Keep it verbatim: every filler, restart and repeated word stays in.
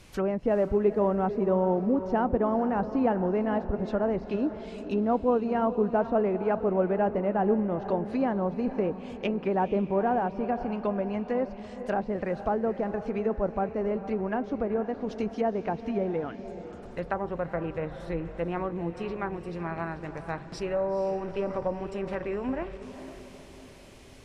La afluencia de público no ha sido mucha, pero aún así Almudena es profesora de esquí y no podía ocultar su alegría por volver a tener alumnos. Confía, nos dice, en que la temporada siga sin inconvenientes tras el respaldo que han recibido por parte del Tribunal Superior de Justicia de Castilla y León. Estamos súper felices, sí. Teníamos muchísimas, muchísimas ganas de empezar. Ha sido un tiempo con mucha incertidumbre.